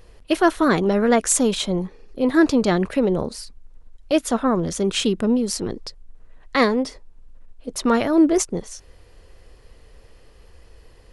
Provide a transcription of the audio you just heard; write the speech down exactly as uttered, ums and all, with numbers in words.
If I find my relaxation in hunting down criminals, it's a harmless and cheap amusement. And it's my own business.